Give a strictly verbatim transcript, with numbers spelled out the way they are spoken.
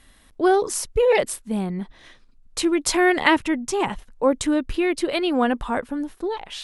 Will spirits, then, to return after death, or to appear to anyone apart from the flesh?